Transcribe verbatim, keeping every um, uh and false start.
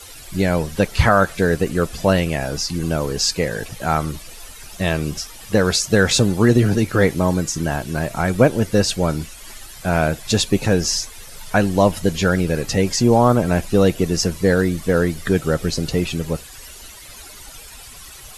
you know, the character that you're playing as, you know, is scared. Um, and there was there are some really, really great moments in that. And I, I went with this one uh, just because I love the journey that it takes you on, and I feel like it is a very, very good representation of what